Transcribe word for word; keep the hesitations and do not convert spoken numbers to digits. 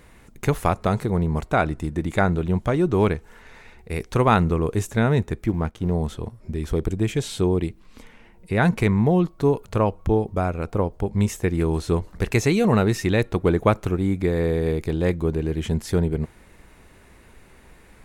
che ho fatto anche con Immortality, dedicandogli un paio d'ore e trovandolo estremamente più macchinoso dei suoi predecessori e anche molto troppo barra troppo misterioso, perché se io non avessi letto quelle quattro righe che leggo delle recensioni per